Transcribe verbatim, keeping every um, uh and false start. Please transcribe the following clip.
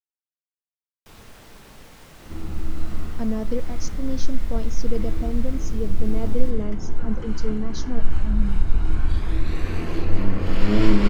Another explanation points to the dependency of the Netherlands on the international economy.